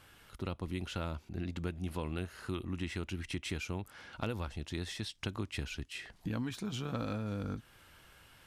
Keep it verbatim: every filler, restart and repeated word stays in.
która powiększa liczbę dni wolnych. Ludzie się oczywiście cieszą, ale właśnie, czy jest się z czego cieszyć? Ja myślę, że